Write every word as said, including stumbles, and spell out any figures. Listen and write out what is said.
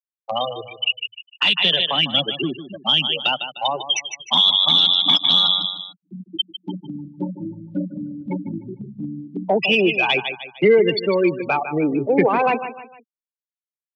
Oh, I better find another goose to mind about the forest. Okay, guys, here are the stories about me. Oh, I like